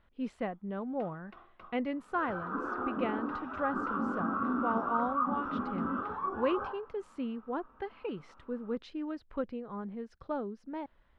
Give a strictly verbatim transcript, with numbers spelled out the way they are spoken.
He said no more, and in silence began to dress himself, while all watched him, waiting to see what the haste with which he was putting on his clothes meant.